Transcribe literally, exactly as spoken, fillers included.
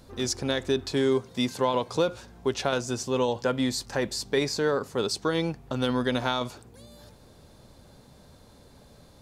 is connected to the throttle clip, which has this little W type spacer for the spring. And then we're gonna have